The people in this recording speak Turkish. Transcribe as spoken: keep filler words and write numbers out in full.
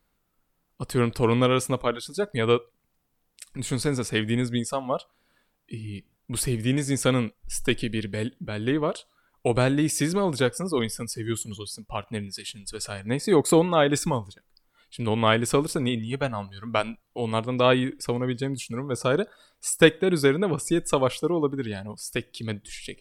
atıyorum torunlar arasında paylaşılacak mı? Ya da düşünsenize sevdiğiniz bir insan var. Ee, bu sevdiğiniz insanın siteki bir bel- belleği var. O belleği siz mi alacaksınız? O insanı seviyorsunuz, o sizin partneriniz, eşiniz vesaire neyse, yoksa onun ailesi mi alacak? Şimdi onun ailesi alırsa niye, niye ben almıyorum? Ben onlardan daha iyi savunabileceğimi düşünüyorum vesaire. Stekler üzerinde vasiyet savaşları olabilir yani. O stek kime düşecek?